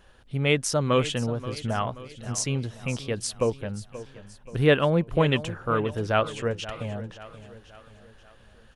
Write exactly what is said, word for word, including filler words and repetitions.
He made some motion with his mouth and seemed to think he had spoken, but he had only pointed to her with his outstretched hand.